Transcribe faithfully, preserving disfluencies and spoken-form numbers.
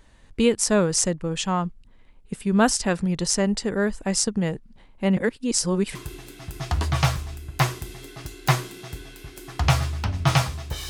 "Be it so," said Beauchamp. "If you must have me descend to earth, I submit, and